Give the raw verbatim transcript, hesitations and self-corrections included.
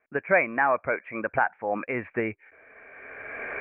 The train now approaching the platform is the